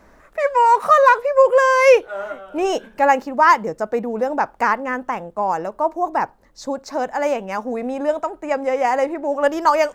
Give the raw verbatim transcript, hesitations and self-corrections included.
พี่บุ๊กคนรักพี่บุ๊กเลยนี่กำลังคิดว่าเดี๋ยวจะไปดูเรื่องแบบการ์ดงานแต่งก่อนแล้วก็พวกแบบชุดเชิ้ตอะไรอย่างเงี้ยหุยมีเรื่องต้องเตรียมเยอะแยะเลยพี่บุ๊กแล้วนี่น้องยัง